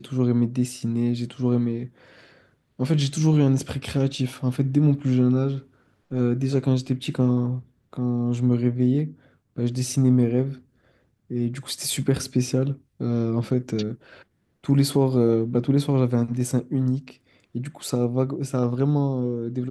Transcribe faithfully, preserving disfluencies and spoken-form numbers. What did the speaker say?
toujours aimé dessiner, j'ai toujours aimé... En fait, j'ai toujours eu un esprit créatif. En fait, dès mon plus jeune âge, euh, déjà quand j'étais petit, quand, quand je me réveillais, bah, je dessinais mes rêves. Et du coup, c'était super spécial. Euh, en fait, euh, tous les soirs, euh, bah, tous les soirs, j'avais un dessin unique. Et du coup, ça a, vague- ça a vraiment euh, développé